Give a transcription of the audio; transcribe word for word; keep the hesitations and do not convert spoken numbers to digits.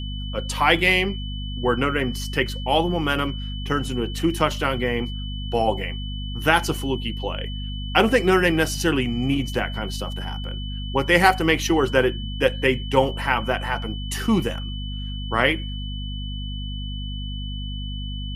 a tie game where Notre Dame takes all the momentum, turns into a two-touchdown game, ball game. That's a fluky play. I don't think Notre Dame necessarily needs that kind of stuff to happen. What they have to make sure is that it that they don't have that happen to them, right?